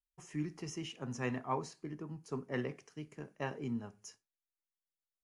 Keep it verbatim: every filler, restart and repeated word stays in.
fühlte sich an seine Ausbildung zum Elektriker erinnert.